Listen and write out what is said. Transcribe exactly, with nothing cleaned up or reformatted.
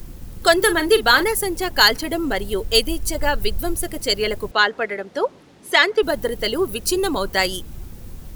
కొంతమంది బాణాసంచా కాల్చడం మరియు యథేచ్ఛగా విధ్వంసక చర్యలకు పాల్పడడంతో శాంతి భద్రతలు విచ్ఛిన్నమవుతాయి.